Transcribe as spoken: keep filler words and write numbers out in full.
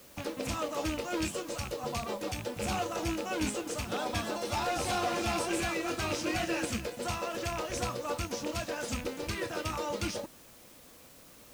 Sağdağında üzüm saxlamaram. Sağdağında üzüm saxlamaram. Sağdağında üzüm daşıya gəlsin. Sağdağını saxladım şuna gəlsin. Bir dənə aldı.